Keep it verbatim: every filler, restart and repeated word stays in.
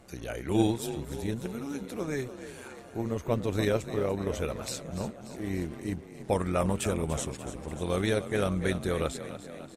Ya hay luz suficiente, pero dentro de unos cuantos días pues aún lo será más, ¿no? Y, y por la noche algo más oscuro, porque todavía quedan veinte horas